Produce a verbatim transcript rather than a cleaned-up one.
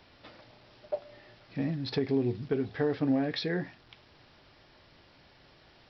Okay, let's take a little bit of paraffin wax here.